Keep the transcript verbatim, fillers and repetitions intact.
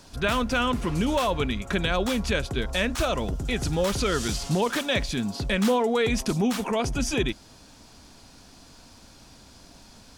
Downtown from New Albany, Canal Winchester, and Tuttle. It's more service, more connections, and more ways to move across the city.